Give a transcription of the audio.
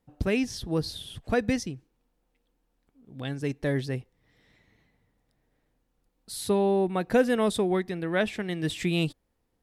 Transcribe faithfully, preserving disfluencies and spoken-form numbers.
place was quite busy. Wednesday, Thursday. So my cousin also worked in the restaurant industry, and